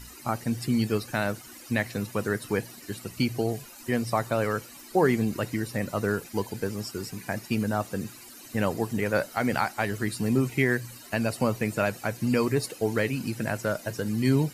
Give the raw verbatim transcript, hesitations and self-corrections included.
uh, continue those kind of connections, whether it's with just the people here in the Sauk Valley or, or even, like you were saying, other local businesses and kind of teaming up and, you know, working together. I mean, I, I just recently moved here, and that's one of the things that I've, I've noticed already, even as a as a new